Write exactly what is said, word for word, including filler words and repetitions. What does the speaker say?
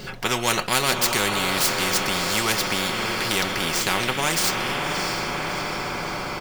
But the one I like to go and use is the U S B P M P sound device.